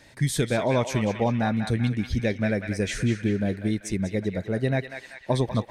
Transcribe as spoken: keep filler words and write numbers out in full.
küszöbe alacsonyabb annál, mint hogy mindig hideg, melegvizes fürdő, meg vé cé, meg egyebek legyenek, azoknak